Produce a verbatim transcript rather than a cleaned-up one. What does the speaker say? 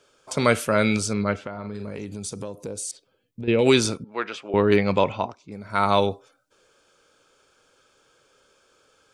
To my friends and my family, my agents about this, they always were just worrying about hockey and how